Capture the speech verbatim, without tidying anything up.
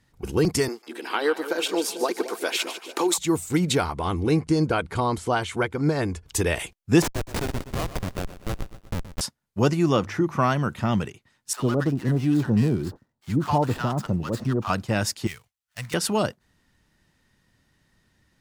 With LinkedIn, you can hire professionals like a professional. Post your free job on linkedin dot com slash recommend today. This Whether you love true crime or comedy, celebrity interviews or news, you call the shots on what's in your podcast queue. And guess what?